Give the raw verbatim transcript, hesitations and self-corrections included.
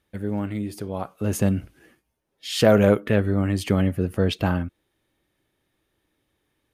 everyone who used to watch, listen, shout out to everyone who's joining for the first time.